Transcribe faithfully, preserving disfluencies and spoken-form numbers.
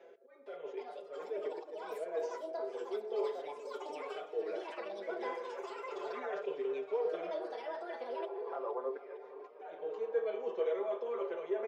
Cuéntanos, a través de lo que te digas, por supuesto, la población. No esto si no importa. Aló, buenos días. ¿Con quién tengo el gusto? Le ruego a todos los que nos llamen.